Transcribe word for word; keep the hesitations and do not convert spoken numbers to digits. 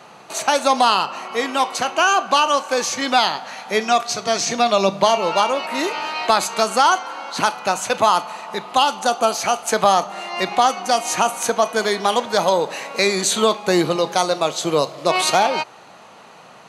সাইজমা এই নকশাটা বারোতে সীমা এই নকশাটার সীমা হলো বারো বারো কি পাঁচটা জাত সাতটা সেফাত এই পাঁচ জাত আর সাত সেফাত এই পাঁচ জাত সাত সেফাতের এই মানব দেহ এই সুরতটাই হলো কালেমার সুরত নকশায়